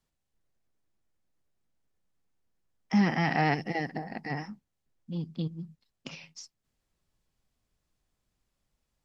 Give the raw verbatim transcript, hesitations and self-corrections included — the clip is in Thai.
อ่าอ่าอ่าอ่าอ่าอ่าอืมอืม